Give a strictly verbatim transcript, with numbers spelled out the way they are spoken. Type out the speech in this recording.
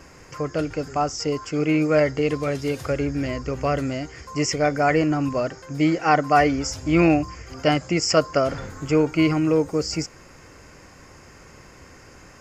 hotel के पास से चोरी हुआ है डेढ़ बजे करीब में दोपहर में, जिसका गाड़ी नंबर बी आर बाईस यूँ तैंतीस सत्तर, जो कि हम लोग को